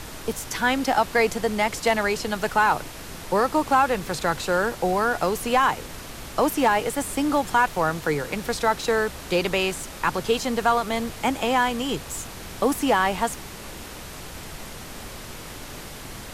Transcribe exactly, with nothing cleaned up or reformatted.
It's time to upgrade to the next generation of the cloud, Oracle Cloud Infrastructure, or O C I. O C I is a single platform for your infrastructure, database, application development, and A I needs. O C I has